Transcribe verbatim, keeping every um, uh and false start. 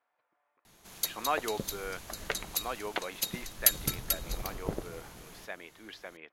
És a nagyobb, a nagyobb, vagyis tíz centiméternél nagyobb szemét, űrszemét